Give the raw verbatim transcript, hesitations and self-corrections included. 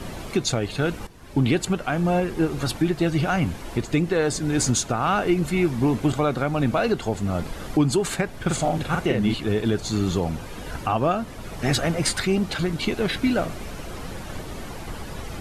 gezeigt hat. Und jetzt mit einmal, äh, was bildet der sich ein? Jetzt denkt er, er ist, ist ein Star irgendwie, bloß weil er dreimal den Ball getroffen hat. Und so fett performt hat er nicht äh, letzte Saison. Aber er ist ein extrem talentierter Spieler.